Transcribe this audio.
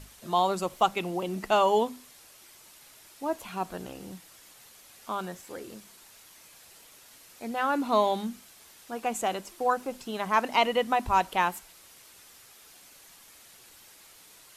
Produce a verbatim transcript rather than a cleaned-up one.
Mall, there's a fucking Winco. What's happening? Honestly. And now I'm home. Like I said, it's four fifteen. I haven't edited my podcast.